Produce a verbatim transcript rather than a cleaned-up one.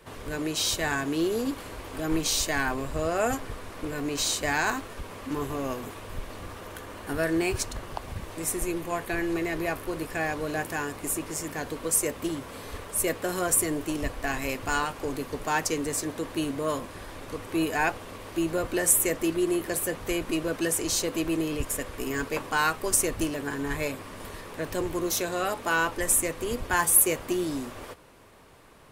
गमिष्यामि गमिष्यावः गमिष्यामः। अगर next, this is important, मैंने अभी आपको दिखाया, बोला था किसी किसी धातु को स्यति स्यतः स्यन्ति लगता है। पा को देखो, पा चेंजेस इनटू पी ब, तो पी आप पी ब प्लस स्यति भी नहीं कर सकते, पी ब प्लस इष्यति भी नहीं लिख सकते। यहाँ पे पा को स्यति लगाना है। प्रथम पुरुषः पा प्लस स्यति पास्यति।